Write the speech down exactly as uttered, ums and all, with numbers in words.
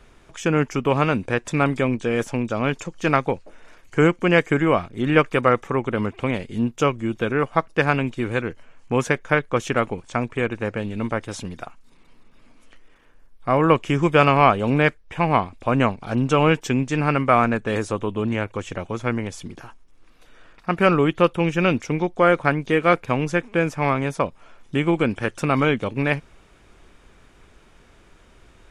혁신을 주도하는 베트남 경제의 성장을 촉진하고 교육 분야 교류와 인력 개발 프로그램을 통해 인적 유대를 확대하는 기회를 모색할 것이라고 장피에르 대변인은 밝혔습니다. 아울러 기후변화와 영내 평화, 번영, 안정을 증진하는 방안에 대해서도 논의할 것이라고 설명했습니다. 한편 로이터 통신은 중국과의 관계가 경색된 상황에서 미국은 베트남을 영내